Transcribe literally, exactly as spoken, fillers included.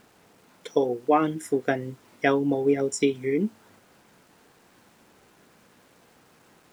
銅灣附近有無幼稚園？